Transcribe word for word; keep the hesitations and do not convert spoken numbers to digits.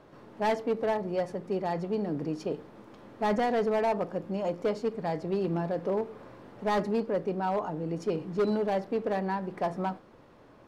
રાજપીપળા રિયાસતી રાજવી નગરી છે। રાજા રજવાડા વખતની ઐતિહાસિક રાજવી ઇમારતો, રાજવી પ્રતિમાઓ આવેલી છે, જેમનું રાજપીપળાના વિકાસમાં